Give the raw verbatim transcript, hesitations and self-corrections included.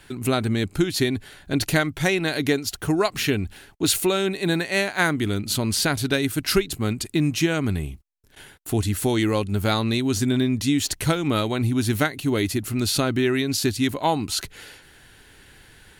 Vladimir Putin and campaigner against corruption, was flown in an air ambulance on Saturday for treatment in Germany. forty-four-year-old Navalny was in an induced coma when he was evacuated from the Siberian city of Omsk.